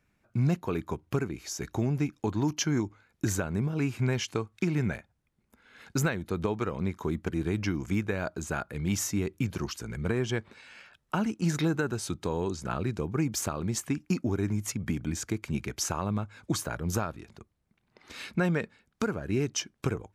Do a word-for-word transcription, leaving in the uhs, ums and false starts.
Nekoliko prvih sekundi odlučuju zanima li ih nešto ili ne. Znaju to dobro oni koji priređuju videa za emisije i društvene mreže, ali izgleda da su to znali dobro i psalmisti i urednici biblijske knjige psalama u Starom zavjetu. Naime, prva riječ prvog